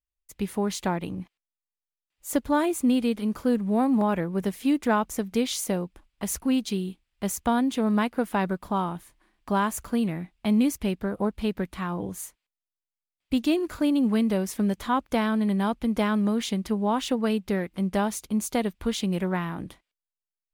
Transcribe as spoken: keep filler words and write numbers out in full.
before starting. Supplies needed include warm water with a few drops of dish soap, a squeegee, a sponge or microfiber cloth, glass cleaner, and newspaper or paper towels. Begin cleaning windows from the top down in an up and down motion to wash away dirt and dust instead of pushing it around.